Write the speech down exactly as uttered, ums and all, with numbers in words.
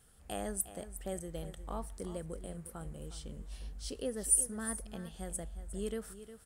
As the president of the Lebo M Foundation. She is a smart and has a beautiful